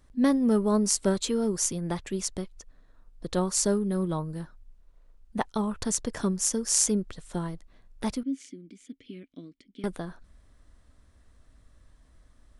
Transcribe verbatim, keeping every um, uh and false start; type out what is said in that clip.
Men were once virtuosi in that respect, but are so no longer. The art has become so simplified that it will soon disappear altogether.